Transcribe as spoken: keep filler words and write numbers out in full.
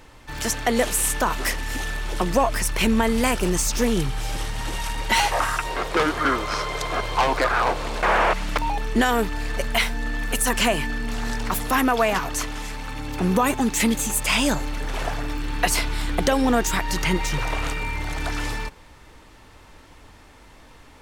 Just a little stuck. A rock has pinned my leg in the stream. Don't move. I'll get help. No, it's okay. I'll find my way out. I'm right on Trinity's tail. I don't want to attract attention.